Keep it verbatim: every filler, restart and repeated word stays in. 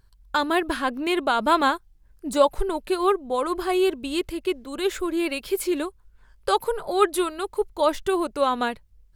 আমার ভাগ্নের বাবা মা যখন ওকে ওর বড় ভাইয়ের বিয়ে থেকে দূরে সরিয়ে রেখেছিল, তখন ওর জন্য খুব কষ্ট হতো আমার।